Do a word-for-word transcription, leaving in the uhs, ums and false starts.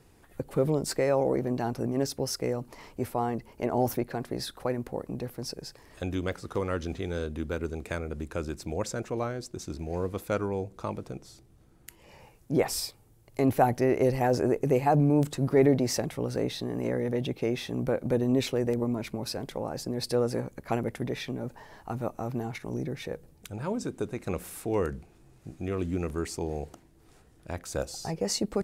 equivalent scale or even down to the municipal scale, you find in all three countries quite important differences. And do Mexico and Argentina do better than Canada because it's more centralized? This is more of a federal competence? Yes. In fact, it, it has, they have moved to greater decentralization in the area of education, but, but initially they were much more centralized, and there still is a, a kind of a tradition of, of, of national leadership. And how is it that they can afford nearly universal access? I guess you put